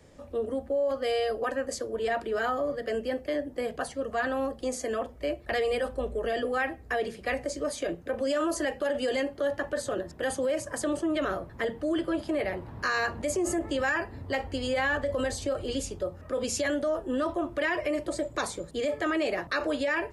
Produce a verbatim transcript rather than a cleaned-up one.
Un grupo de guardias de seguridad privados dependientes de Espacio Urbano quince Norte, Carabineros, concurrió al lugar a verificar esta situación. Repudiamos el actuar violento de estas personas, pero a su vez hacemos un llamado al público en general a desincentivar la actividad de comercio ilícito, propiciando no comprar en estos espacios y de esta manera apoyar